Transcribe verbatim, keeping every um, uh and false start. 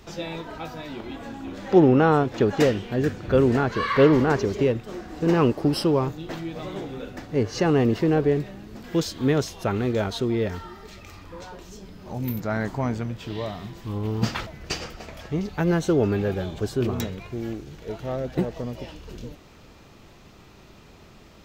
现在他现在有一集布鲁纳酒店还是格鲁纳酒格鲁纳酒店，就那种枯树啊。哎、欸，像呢，你去那边不是没有长那个啊树叶啊？我唔知看什么树啊。哦。哎、欸，啊，那是我们的人不是吗？